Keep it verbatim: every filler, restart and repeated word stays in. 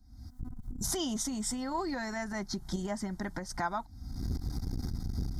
Sí, sí, sí, uy, yo desde chiquilla siempre pescaba.